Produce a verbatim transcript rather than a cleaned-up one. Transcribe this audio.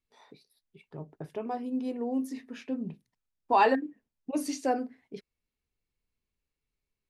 Ich, ich glaube, öfter mal hingehen lohnt sich bestimmt. Vor allem muss ich dann, ich